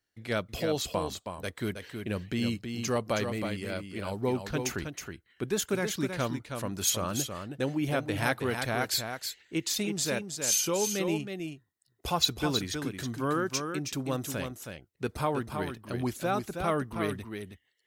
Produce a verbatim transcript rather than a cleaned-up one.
Uh, pulse, bomb, pulse bomb that could, that could you know, be, you know, be dropped by maybe, by maybe uh, you know, rogue, you know, country. rogue country. But this could, but actually, this could come actually come from the sun. From the sun. Then we have, then the, we hacker have the hacker attacks. attacks. It seems, it seems that, that so many, many possibilities, possibilities could converge, could converge into, one, into one thing, the power, the power grid. grid. And without, and without the power, the power grid, grid